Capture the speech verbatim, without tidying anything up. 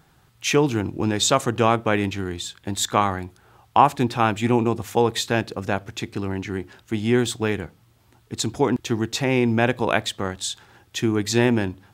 Children, when they suffer dog bite injuries and scarring, oftentimes you don't know the full extent of that particular injury for years later. It's important to retain medical experts to examine